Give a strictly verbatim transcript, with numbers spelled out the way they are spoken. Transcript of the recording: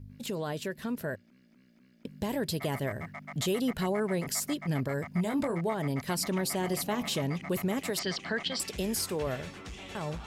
Visualize your comfort. Better together. J D Power ranks Sleep Number number one in customer satisfaction with mattresses purchased in-store. Now,